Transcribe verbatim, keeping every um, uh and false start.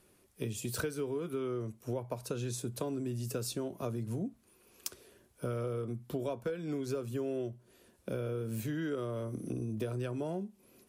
Et je suis très heureux de pouvoir partager ce temps de méditation avec vous. Euh, pour rappel, nous avions euh, vu euh, dernièrement